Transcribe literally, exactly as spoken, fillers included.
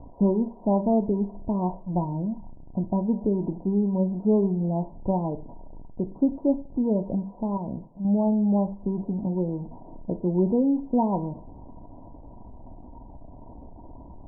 So several days passed by, and every day the dream was growing less bright. The creature's tears and sighs more and more fading away like a withering flower.